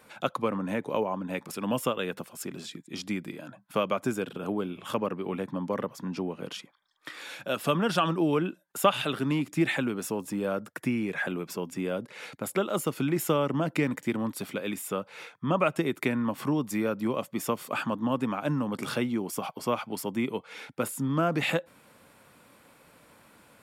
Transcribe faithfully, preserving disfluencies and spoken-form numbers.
أكبر من هيك وأوعى من هيك، بس إنه ما صار أي تفاصيل جديدة يعني. فبعتذر، هو الخبر بيقول هيك من برا بس من جوا غير شيء. فبنرجع بنقول صح الغنية كتير حلوة بصوت زياد، كتير حلوة بصوت زياد، بس للأسف اللي صار ما كان كتير منصف لإليسا. ما بعتقد كان مفروض زياد يوقف بصف أحمد ماضي مع أنه مثل خيه وصاحبه وصديقه، بس ما بحق